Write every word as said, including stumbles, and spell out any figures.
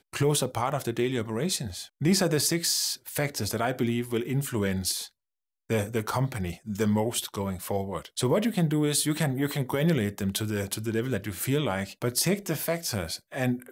closer part of the daily operations. These are the six factors that I believe will influence the, the company the most going forward. So what you can do is you can you can granulate them to the to the level that you feel like, but take the factors and